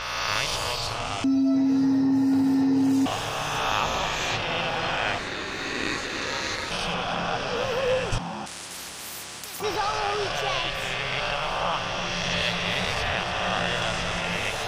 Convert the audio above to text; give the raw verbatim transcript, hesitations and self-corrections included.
This is our only chance.